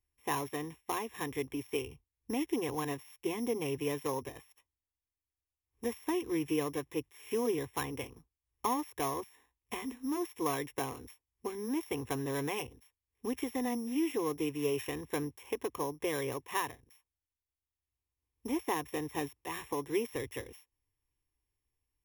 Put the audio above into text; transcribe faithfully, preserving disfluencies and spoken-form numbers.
thousand five hundred B C, making it one of Scandinavia's oldest. The site revealed a peculiar finding. All skulls, and most large bones, were missing from the remains, which is an unusual deviation from typical burial patterns. This absence has baffled researchers.